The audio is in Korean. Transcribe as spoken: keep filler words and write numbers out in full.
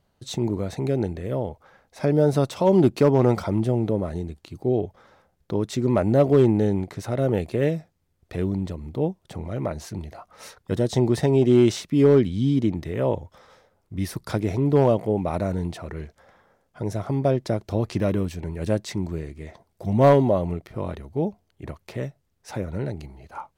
친구가 생겼는데요. 살면서 처음 느껴보는 감정도 많이 느끼고 또 지금 만나고 있는 그 사람에게 배운 점도 정말 많습니다. 여자친구 생일이 십이월 이일인데요. 미숙하게 행동하고 말하는 저를 항상 한 발짝 더 기다려주는 여자친구에게 고마운 마음을 표하려고 이렇게 사연을 남깁니다.